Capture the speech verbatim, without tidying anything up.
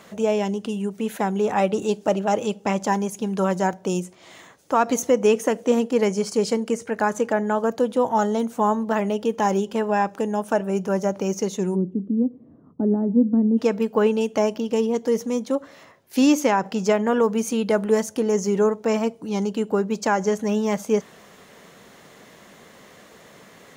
दिया, यानी कि यूपी फैमिली आईडी एक परिवार एक पहचान स्कीम दो हज़ार तेईस। तो आप इस पे देख सकते हैं कि रजिस्ट्रेशन किस प्रकार से करना होगा। तो जो ऑनलाइन फॉर्म भरने की तारीख है वह आपके नौ फरवरी दो हज़ार तेईस से शुरू हो चुकी है और लास्ट डेट भरने की अभी कोई नहीं तय की गई है। तो इसमें जो फीस है आपकी जनरल ओबीसी ईडब्ल्यूएस के लिए ज़ीरो रुपये है, यानी कि कोई भी चार्जेस नहीं है। S C